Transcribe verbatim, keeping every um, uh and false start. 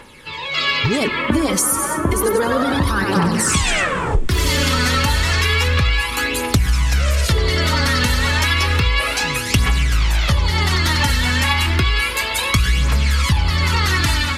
This is the Relevant Podcast.